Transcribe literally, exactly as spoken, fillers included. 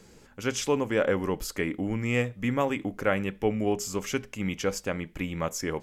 že členovia Európskej únie by mali Ukrajine pomôcť so všetkými časťami prijímacieho